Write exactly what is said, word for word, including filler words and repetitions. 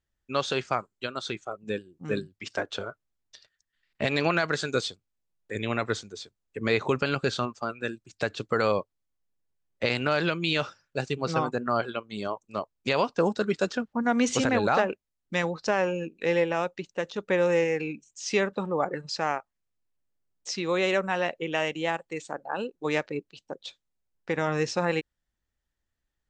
No soy fan, yo no soy fan del, Mm. del pistacho, ¿eh? En ninguna presentación, en ninguna presentación. Que me disculpen los que son fan del pistacho, pero eh, no es lo mío, No. lastimosamente no es lo mío, no. ¿Y a vos te gusta el pistacho? Bueno, a mí O sí sea, me el gusta, helado. el- me gusta el, el helado de pistacho, pero de ciertos lugares. O sea, si voy a ir a una hela- heladería artesanal, voy a pedir pistacho. Pero de esos